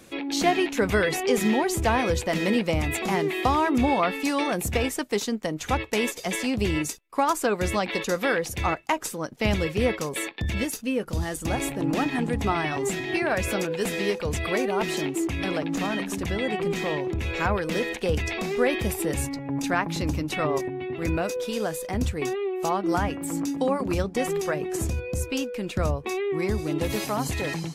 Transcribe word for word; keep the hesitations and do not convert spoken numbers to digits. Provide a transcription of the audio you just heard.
Chevy Traverse is more stylish than minivans and far more fuel and space efficient than truck-based S U Vs. Crossovers like the Traverse are excellent family vehicles. This vehicle has less than one hundred miles. Here are some of this vehicle's great options: electronic stability control, power lift gate, brake assist, traction control, remote keyless entry, fog lights, four-wheel disc brakes, speed control, rear window defroster.